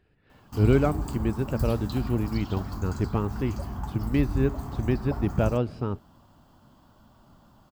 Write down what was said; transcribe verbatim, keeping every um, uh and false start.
Heureux l'homme qui médite la parole de Dieu jour et nuit. Donc, dans tes pensées, tu médites, tu médites des paroles sans